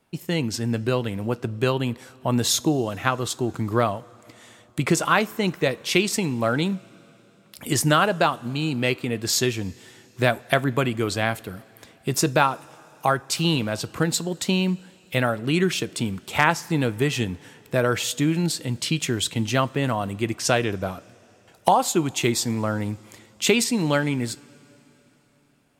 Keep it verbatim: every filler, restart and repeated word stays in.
things in the building and what the building on the school and how the school can grow. Because I think that chasing learning is not about me making a decision that everybody goes after. It's about our team as a principal team and our leadership team casting a vision that our students and teachers can jump in on and get excited about. Also with chasing learning, chasing learning is